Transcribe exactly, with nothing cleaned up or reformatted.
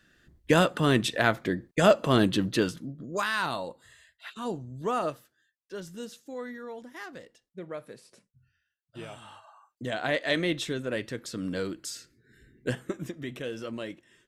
gut punch after gut punch of just, wow, how rough does this four-year-old have it? The roughest. Yeah. Yeah, I, I made sure that I took some notes because I'm like,